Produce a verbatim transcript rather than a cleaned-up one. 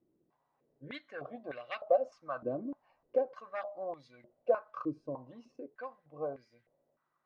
huit rue de la Rapace Madame, quatre-vingt-onze, quatre cent dix Corbreuse